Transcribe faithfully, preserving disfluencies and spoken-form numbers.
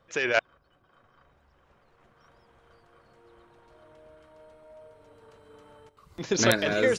say that. Man, like, and here's